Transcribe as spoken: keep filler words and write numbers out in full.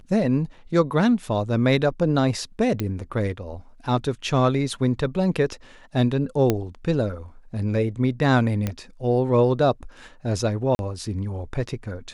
Then your grandfather made up a nice bed in the cradle, out of Charlie's winter blanket and an old pillow, and laid me down in it, all rolled up, as I was in your petticoat.